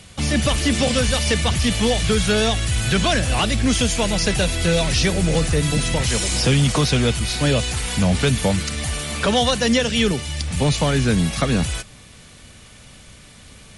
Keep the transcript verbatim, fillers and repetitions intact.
C'est parti pour deux heures, c'est parti pour deux heures de bonheur. Avec nous ce soir dans cet after, Jérôme Roten. Bonsoir Jérôme. Salut Nico, salut à tous. Comment il va ? Non, en pleine forme. Comment va Daniel Riolo ? Bonsoir les amis, très bien.